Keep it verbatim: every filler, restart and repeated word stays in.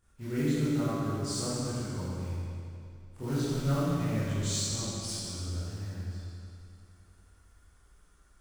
He raised the doctor with some difficulty, for his benumbed hands were stumped with the left hand.